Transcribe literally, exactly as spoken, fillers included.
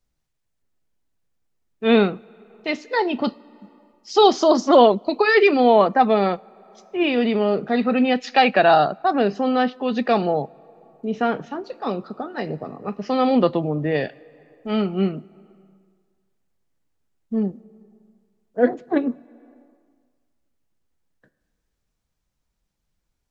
うん。で、さらにこ、そうそうそう、ここよりも多分、シティよりもカリフォルニア近いから、多分そんな飛行時間もに、さん、さんじかんかかんないのかな、なんかそんなもんだと思うんで。うんうん。うん。